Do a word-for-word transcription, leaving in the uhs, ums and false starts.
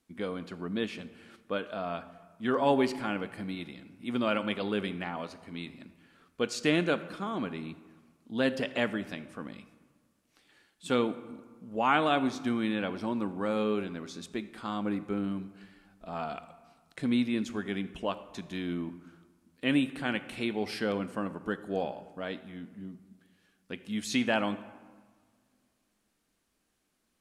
go into remission. But uh, you're always kind of a comedian, even though I don't make a living now as a comedian. But stand-up comedy led to everything for me. So while I was doing it, I was on the road, and there was this big comedy boom. Uh, comedians were getting plucked to do any kind of cable show in front of a brick wall, right? You, you, like you see that on